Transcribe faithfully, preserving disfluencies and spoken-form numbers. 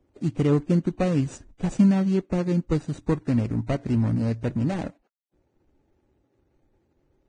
Y creo que en tu país casi nadie paga impuestos por tener un patrimonio determinado.